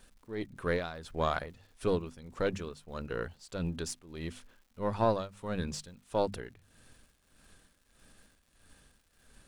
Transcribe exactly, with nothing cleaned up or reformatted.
great gray eyes wide, filled with incredulous wonder, stunned disbelief. Norhala, for an instant, faltered.